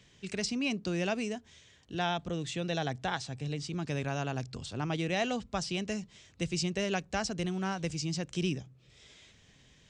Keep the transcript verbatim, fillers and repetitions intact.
el crecimiento y de la vida la producción de la lactasa, que es la enzima que degrada la lactosa. La mayoría de los pacientes deficientes de lactasa tienen una deficiencia adquirida.